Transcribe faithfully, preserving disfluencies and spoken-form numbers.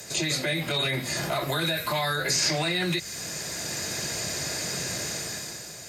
Chase Bank building uh, where that car slammed